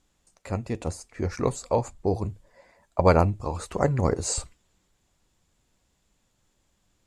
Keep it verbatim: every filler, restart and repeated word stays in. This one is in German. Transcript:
Ich kann dir das Türschloss aufbohren, aber dann brauchst du ein neues.